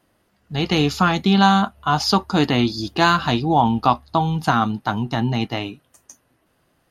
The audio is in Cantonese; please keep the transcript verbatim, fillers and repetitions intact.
你哋快啲啦!阿叔佢哋而家喺旺角東站等緊你哋